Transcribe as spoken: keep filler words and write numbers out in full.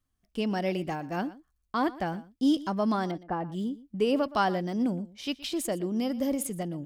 ಕ್ಕೆ ಮರಳಿದಾಗ ಆತ ಈ ಅವಮಾನಕ್ಕಾಗಿ ದೇವಪಾಲನನ್ನು ಶಿಕ್ಷಿಸಲು ನಿರ್ಧರಿಸಿದನು.